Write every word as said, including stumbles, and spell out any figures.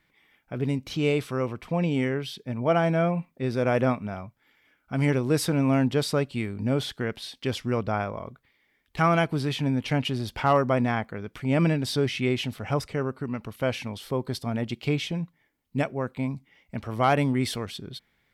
I've been in T A for over twenty years, and what I know is that I don't know. I'm here to listen and learn just like you. No scripts, just real dialogue. Talent Acquisition in the Trenches is powered by N A C R, the preeminent association for healthcare recruitment professionals focused on education, networking, and providing resources.